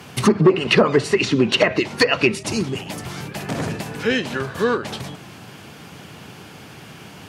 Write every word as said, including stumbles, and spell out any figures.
Quit making conversation with Captain Falcon's teammate. Hey, you're hurt.